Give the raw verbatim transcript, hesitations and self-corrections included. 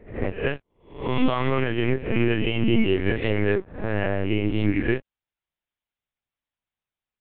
Evet. Ondan dediğimiz hem de değindiğim gibi hem de e, değindiğim gibi